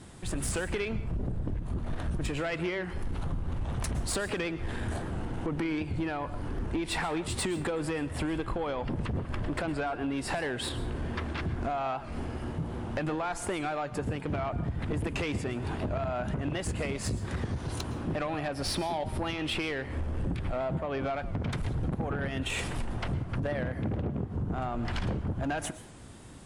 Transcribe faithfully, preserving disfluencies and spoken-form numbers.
and circuiting, which is right here. Circuiting would be, you know, each how each tube goes in through the coil and comes out in these headers. Uh, and the last thing I like to think about is the casing. Uh, in this case, it only has a small flange here, uh, probably about a quarter inch there, um, and that's